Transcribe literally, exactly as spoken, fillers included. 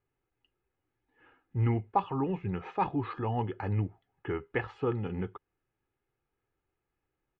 Nous parlons une farouche langue à nous, que personne ne connaît.